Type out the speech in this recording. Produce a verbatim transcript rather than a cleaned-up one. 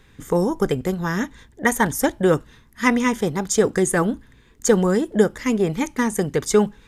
phố của tỉnh Thanh Hóa đã sản xuất được hai mươi hai phẩy năm triệu cây giống, trồng mới được hai nghìn héc ta rừng tập trung